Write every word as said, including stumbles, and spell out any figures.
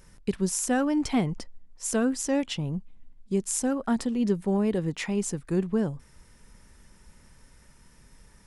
It was so intent, so searching, yet so utterly devoid of a trace of goodwill.